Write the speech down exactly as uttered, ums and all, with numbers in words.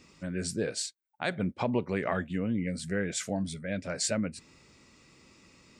and is this. I've been publicly arguing against various forms of anti-Semitism